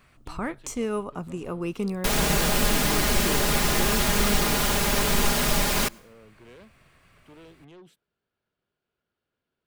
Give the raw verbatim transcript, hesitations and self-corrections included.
Part two of the Awaken Your